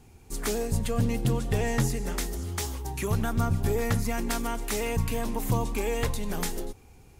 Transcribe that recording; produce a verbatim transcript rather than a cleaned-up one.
Stress journey to dance now. Kiona mapenzi na makeke mbo forget now.